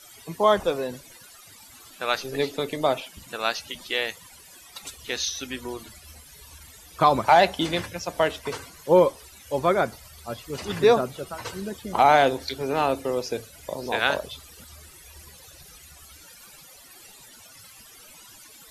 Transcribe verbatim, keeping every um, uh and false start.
Não importa, velho. Relaxa. Os negros estão aqui embaixo. Relaxa que aqui é... que é submundo. Calma. Ah, é aqui, vem pra essa parte aqui. Ô, ô vagabundo. Acho que você já tá vindo aqui. Ah, eu não consigo fazer nada pra você. Fala, não, pode.